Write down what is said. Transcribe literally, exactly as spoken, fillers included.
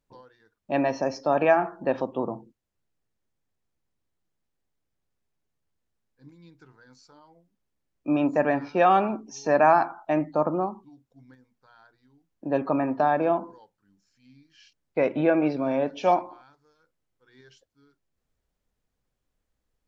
en esa historia de futuro. Mi intervención será en torno del comentario que yo mismo he hecho